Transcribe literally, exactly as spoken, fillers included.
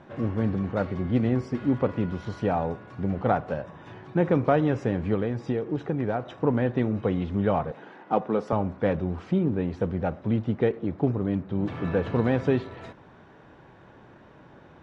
o Movimento Democrático Guinense e o Partido Social Democrata. Na campanha Sem Violência, os candidatos prometem um país melhor. A população pede o fim da instabilidade política e o cumprimento das promessas